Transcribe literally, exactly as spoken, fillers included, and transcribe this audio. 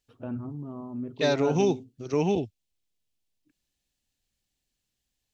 उसका नाम मेरे को क्या, रोहू? रोहू